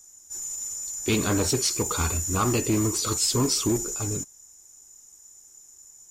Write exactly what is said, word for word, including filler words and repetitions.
Wegen einer Sitzblockade nahm der Demonstrationszug einen